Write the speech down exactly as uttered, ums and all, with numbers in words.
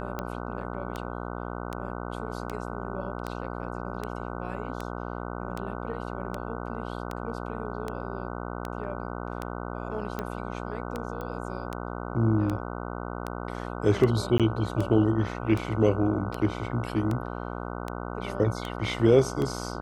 Äh, bei Frittenberg, glaube ich, auch äh, Churros gegessen, die waren überhaupt nicht lecker. Also die waren richtig weich, die waren labbrig, die waren überhaupt nicht knusprig und so. Also die haben auch nicht mehr viel geschmeckt und so. Also, hm. ja. Ja, ich glaube, das, das muss man wirklich richtig machen und richtig hinkriegen. Ich weiß nicht, wie schwer es ist.